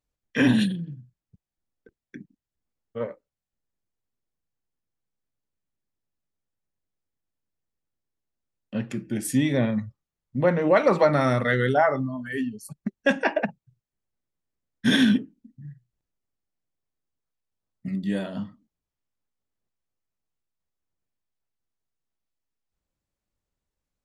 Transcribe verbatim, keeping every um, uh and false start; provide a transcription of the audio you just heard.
A que te sigan. Bueno, igual los van a revelar, ¿no? Ellos. Ya.